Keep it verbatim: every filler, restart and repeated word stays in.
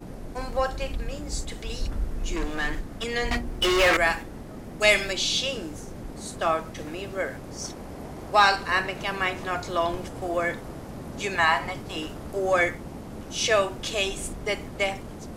on what it means to be human in an era where machines start to mirror us. While Amica might not long for humanity or showcase the depth